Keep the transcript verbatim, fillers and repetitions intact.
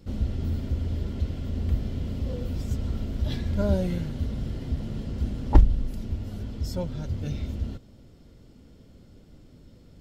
Ay, so hot eh.